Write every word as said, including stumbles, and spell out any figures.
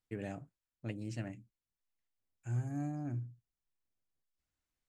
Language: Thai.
อยู่แล้วอะไรอย่างนี้ใช่ไหมอ่า